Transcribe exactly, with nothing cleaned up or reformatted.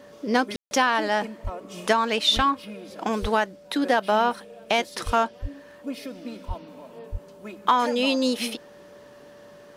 Un hôpital dans les champs, on doit tout d'abord être en unifié.